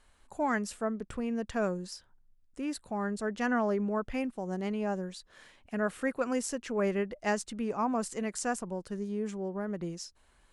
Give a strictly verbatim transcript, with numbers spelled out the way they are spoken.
corns from between the toes. These corns are generally more painful than any others and are frequently situated as to be almost inaccessible to the usual remedies.